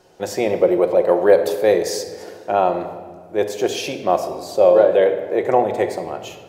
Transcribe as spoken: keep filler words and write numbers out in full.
to see anybody with like a ripped face. Um, it's just sheet muscles, so right. it can only take so much.